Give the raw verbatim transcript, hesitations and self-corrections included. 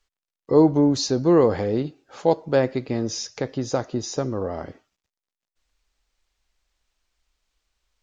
Obu Saburohei fought back against Kakizaki samurai.